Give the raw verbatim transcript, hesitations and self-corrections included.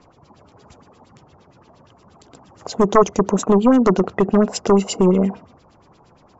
Цветочки после ягодок, пятнадцатая серия.